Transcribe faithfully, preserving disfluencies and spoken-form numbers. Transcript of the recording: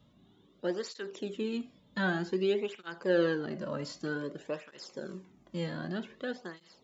Was it Tsukiji? Ah, Tsukiji fish market, like the oyster, the fresh oyster. Yeah, that's that's nice.